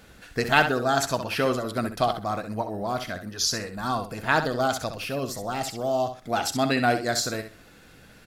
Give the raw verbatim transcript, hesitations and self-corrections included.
They've had their last couple shows. I was going to talk about it in what we're watching. I can just say it now. They've had their last couple shows. The last Raw, last Monday night, yesterday.